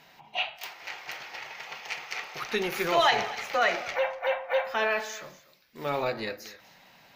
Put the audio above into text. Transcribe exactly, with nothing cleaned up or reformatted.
Ух ты, нифига. Стой, стой. Хорошо. Молодец.